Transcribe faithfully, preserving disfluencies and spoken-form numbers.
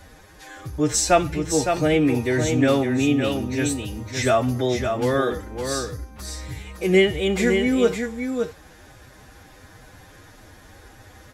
With some people With some claiming people there's, claiming no, there's meaning, no meaning, just jumbled, jumbled words. words. In an interview, in an interview with